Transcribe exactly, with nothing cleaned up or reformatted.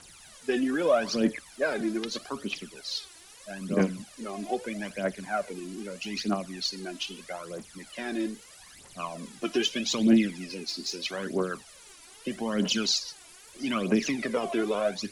then you realize, like, yeah, I mean, there was a purpose for this. And, um, yeah. you know, I'm hoping that that can happen. And, you know, Jason obviously mentioned a guy like Nick Cannon. Um, but there's been so many of these instances, right, where people are just, you know, they think about their lives, they